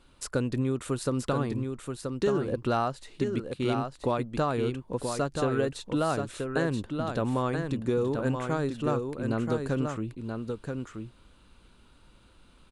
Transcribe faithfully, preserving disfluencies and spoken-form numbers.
continued for some time, continued for some till time. At last he till became last quite he tired became of quite such a wretched life, a wretched and life, determined and to go and try his luck in another country. In another country.